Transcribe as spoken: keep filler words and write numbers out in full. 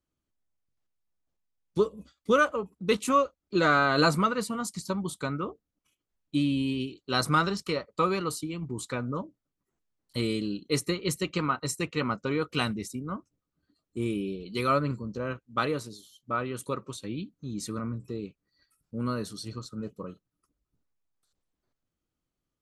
Pu- pura- de hecho, la- las madres son las que están buscando y las madres que todavía lo siguen buscando, el, este, este, quema- este crematorio clandestino, eh, llegaron a encontrar varios, de sus- varios cuerpos ahí y seguramente uno de sus hijos son de por ahí.